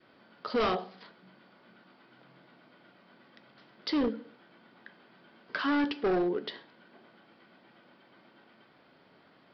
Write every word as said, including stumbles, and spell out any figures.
cloth. Two. Cardboard.